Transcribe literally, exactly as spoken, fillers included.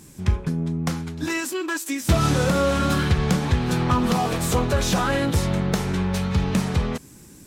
Lesen, bis die Sonne am Horizont erscheint.